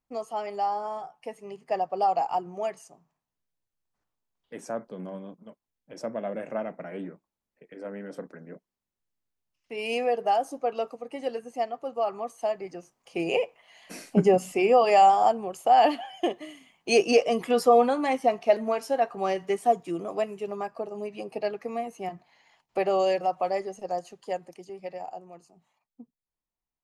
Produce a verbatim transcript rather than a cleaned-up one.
No saben la, qué significa la palabra almuerzo. Exacto, no, no, no. Esa palabra es rara para ellos. Eso a mí me sorprendió. Sí, ¿verdad? Súper loco porque yo les decía, no, pues voy a almorzar. Y ellos, ¿qué? Y yo, sí, voy a almorzar. Y, y incluso unos me decían que almuerzo era como el desayuno. Bueno, yo no me acuerdo muy bien qué era lo que me decían, pero de verdad para ellos era choqueante que yo dijera almuerzo.